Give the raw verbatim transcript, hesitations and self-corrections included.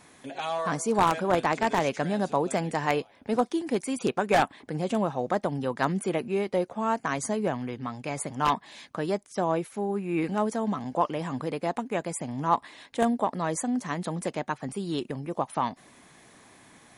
彭斯話佢為大家帶嚟咁樣嘅保證就係美國堅決支持北約，並且將會毫不動搖咁致力於對跨大西洋聯盟嘅承諾。佢一再呼籲歐洲盟國履行佢哋嘅北約嘅承諾，將國內生產總值嘅百分之二用於國防。